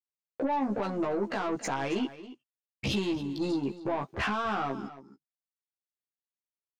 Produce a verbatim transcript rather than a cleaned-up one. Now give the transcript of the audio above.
光棍佬教仔，便宜莫貪。